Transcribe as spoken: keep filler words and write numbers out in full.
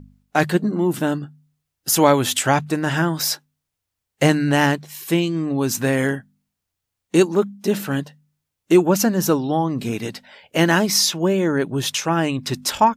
I couldn't move them, so I was trapped in the house. And that thing was there. It looked different. It wasn't as elongated, and I swear it was trying to talk